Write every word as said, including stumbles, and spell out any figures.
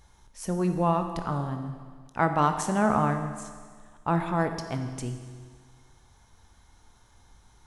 So we walked on, our box in our arms, our heart empty.